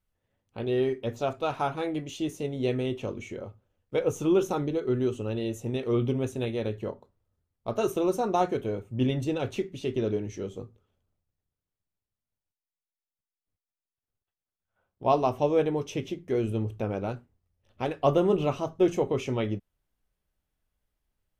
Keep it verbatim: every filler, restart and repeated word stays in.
Hani etrafta herhangi bir şey seni yemeye çalışıyor. Ve ısırılırsan bile ölüyorsun. Hani seni öldürmesine gerek yok. Hatta ısırılırsan daha kötü. Bilincini açık bir şekilde dönüşüyorsun. Valla favorim o çekik gözlü muhtemelen. Hani adamın rahatlığı çok hoşuma gidiyor.